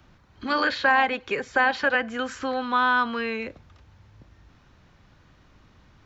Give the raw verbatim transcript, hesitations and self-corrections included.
малышарики саша родился у мамы